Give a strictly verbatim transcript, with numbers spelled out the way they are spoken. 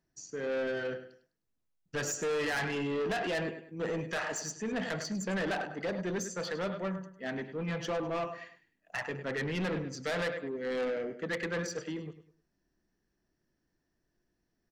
بس بس يعني لا يعني انت حسستني خمسين سنه، لا بجد لسه شباب برضه، يعني الدنيا ان شاء الله هتبقى جميله بالنسبه لك، وكده كده لسه في